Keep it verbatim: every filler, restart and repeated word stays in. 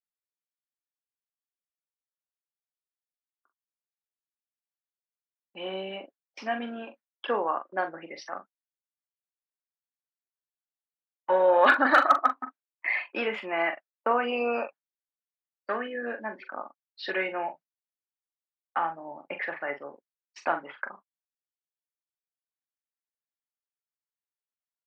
ええ、ちなみに今日は何の日でした？おお。いいですね。どういうどういう、なんですか、種類のあの、エクササイズをしたんですか？